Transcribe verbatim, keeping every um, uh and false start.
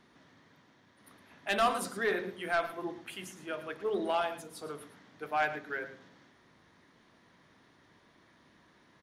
And on this grid, you have little pieces, you have like little lines that sort of divide the grid.